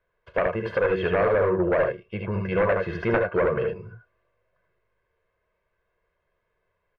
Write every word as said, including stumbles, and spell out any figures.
partits tradicionals a l'Uruguai i continuen existint actualment.